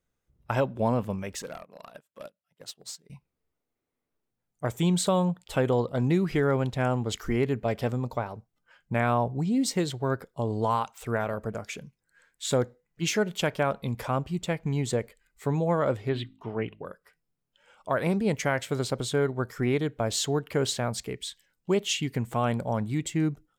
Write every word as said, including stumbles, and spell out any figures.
I hope one of them makes it out alive, but I guess we'll see. Our theme song, titled A New Hero in Town, was created by Kevin MacLeod. Now, we use his work a lot throughout our production, so be sure to check out Incompetech Music for more of his great work. Our ambient tracks for this episode were created by Sword Coast Soundscapes, which you can find on YouTube